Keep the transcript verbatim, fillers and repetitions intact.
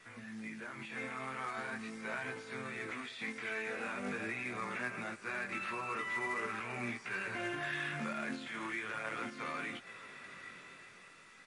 میدم که ناراحتی سرت توی گوشی که یه لبه ایوانت نزدی پر پر رو میزه بدجوری غرق تاریک